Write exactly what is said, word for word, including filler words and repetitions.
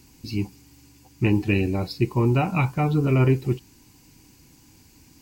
mentre la seconda a causa della retrocessione.